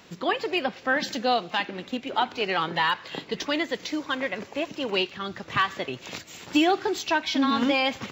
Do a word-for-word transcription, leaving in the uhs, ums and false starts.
is going to be the first to go. In fact, I'm going to keep you updated on that. The Twin is a two hundred fifty weight count capacity. Steel construction mm-hmm. on this.